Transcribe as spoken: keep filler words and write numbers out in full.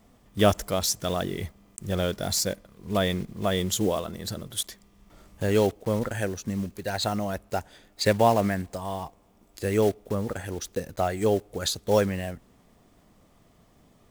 jatkaa sitä lajia ja löytää se lajin, lajin suola niin sanotusti. Ja joukkueurheilussa niin mun pitää sanoa, että se valmentaa joukkueurheilusta tai joukkueessa toimineen